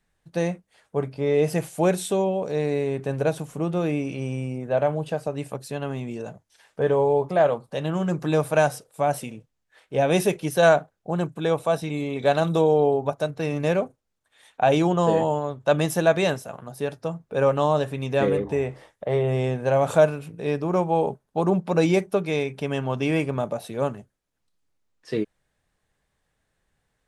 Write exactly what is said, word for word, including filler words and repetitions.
porque ese esfuerzo eh, tendrá su fruto y, y dará mucha satisfacción a mi vida. Pero claro, tener un empleo fras- fácil y a veces quizá un empleo fácil ganando bastante dinero, ahí Sí, uno también se la piensa, ¿no es cierto? Pero no, sí, definitivamente eh, trabajar eh, duro po- por, un proyecto que, que me motive y que me apasione. sí.